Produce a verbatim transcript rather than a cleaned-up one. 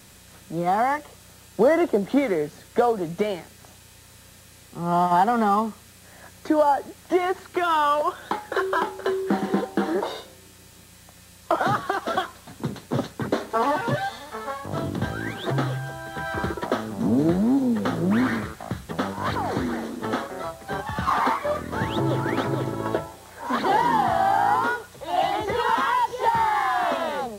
Eric? Where do computers go to dance? Uh, I don't know. To a disco!